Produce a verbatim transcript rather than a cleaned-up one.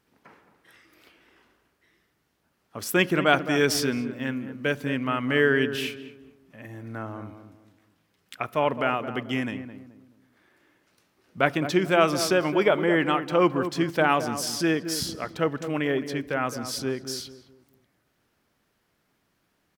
I was thinking about this and, and Bethany and my marriage, and um, I thought about the beginning. Back in two thousand seven, we got married in October of two thousand six, October twenty-eighth, two thousand six.